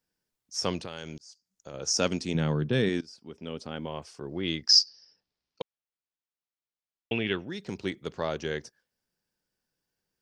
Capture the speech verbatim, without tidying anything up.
sometimes uh, seventeen hour days with no time off for weeks, only to recomplete the project